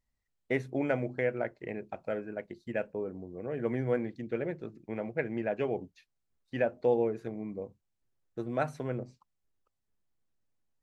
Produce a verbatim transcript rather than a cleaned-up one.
es una mujer la que, a través de la que gira todo el mundo, ¿no? Y lo mismo en El Quinto Elemento, una mujer, Milla Jovovich, gira todo ese mundo. Entonces, más o menos